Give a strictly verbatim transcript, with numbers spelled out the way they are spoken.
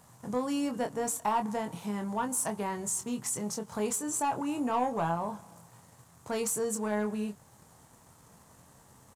I believe that this Advent hymn once again speaks into places that we know well, places where we